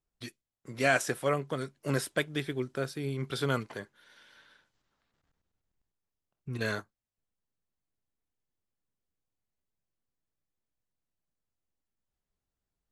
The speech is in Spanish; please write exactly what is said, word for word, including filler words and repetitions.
Y- Ya, se fueron con un spec de dificultad así impresionante. Ya.